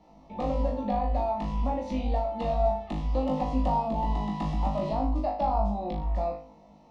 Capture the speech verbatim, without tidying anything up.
Belum tentu datang, mana silapnya? Tolong kasih tahu apa yang ku tak tahu. Kau